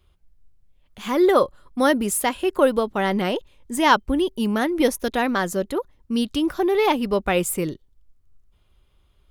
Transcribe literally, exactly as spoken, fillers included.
Hello! মই বিশ্বাসেই কৰিব পৰা নাই যে আপুনি ইমান ব্যস্ততাৰ মাজতো মিটিংখনলৈ আহিব পাৰিছিল!